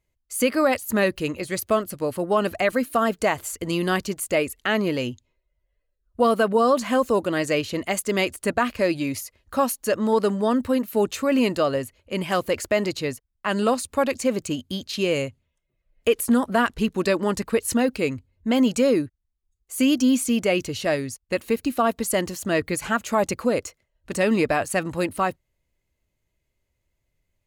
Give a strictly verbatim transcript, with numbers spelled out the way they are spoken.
Cigarette smoking is responsible for one of every five deaths in the United States annually, while the World Health Organization estimates tobacco use costs at more than one point four trillion dollars in health expenditures and lost productivity each year. It's not that people don't want to quit smoking. Many do. C D C data shows that fifty-five percent of smokers have tried to quit, but only about seven point five percent